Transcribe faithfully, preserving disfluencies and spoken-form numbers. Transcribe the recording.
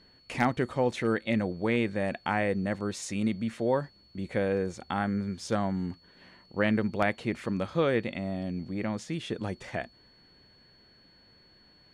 counterculture in a way that I had never seen it before, because I'm some random black kid from the hood and we don't see shit like that.